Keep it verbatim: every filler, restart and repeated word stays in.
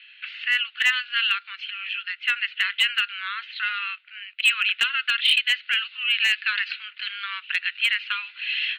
Se lucrează la Consiliul Județean despre agenda noastră prioritară, dar și despre lucrurile care sunt în pregătire sau